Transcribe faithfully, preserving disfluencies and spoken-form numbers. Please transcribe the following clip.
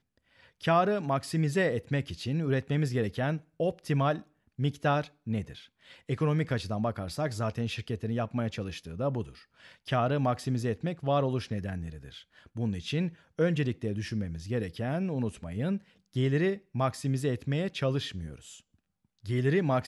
Kârı maksimize etmek için üretmemiz gereken optimal miktar nedir? Ekonomik açıdan bakarsak zaten şirketlerin yapmaya çalıştığı da budur. Kârı maksimize etmek varoluş nedenleridir. Bunun için öncelikle düşünmemiz gereken, unutmayın, geliri maksimize etmeye çalışmıyoruz. Geliri maksimize